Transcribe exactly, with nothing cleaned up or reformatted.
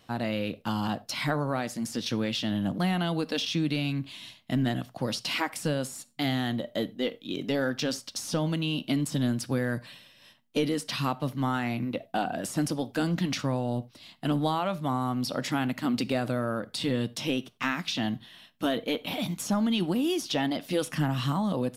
had a uh, terrorizing situation in Atlanta with a shooting, and then, of course, Texas. And uh, there, there are just so many incidents where it is top of mind, uh, sensible gun control. And a lot of moms are trying to come together to take action. But it, in so many ways, Jen, it feels kind of hollow. It's